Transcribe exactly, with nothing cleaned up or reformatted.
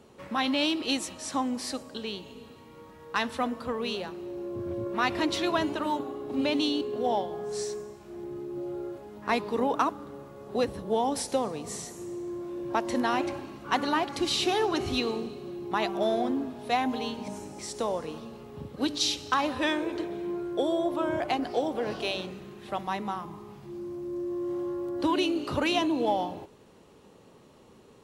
My name is Song-Suk Lee. I'm from Korea. My country went through many wars. I grew up with war stories. But tonight, I'd like to share with you my own family story, which I heard over and over again from my mom. During Korean War,